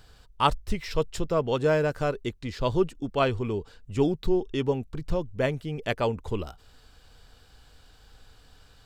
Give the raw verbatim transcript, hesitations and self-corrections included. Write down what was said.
আর্থিক স্বচ্ছতা বজায় রাখার একটি সহজ উপায় হল যৌথ এবং পৃথক ব্যাঙ্কিং অ্যাকাউন্ট খোলা।